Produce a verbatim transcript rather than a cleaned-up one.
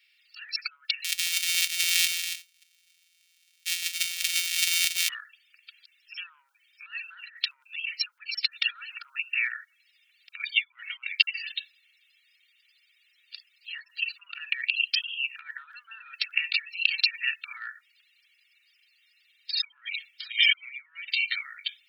Let's go to No, my mother told me it's a waste of time going there. But you are not a kid. Young people under eighteen are not allowed to enter the internet bar. Sorry, please show me your I D card.